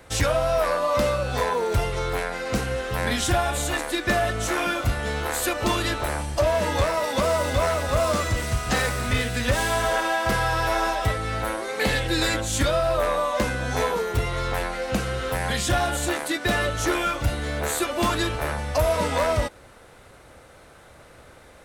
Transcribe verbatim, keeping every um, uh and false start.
Прижавшись к тебе, чую, все будет о-о-о-о-о. Эх, медля, медлячок. Прижавшись к тебе, чую, все будет о-о-о.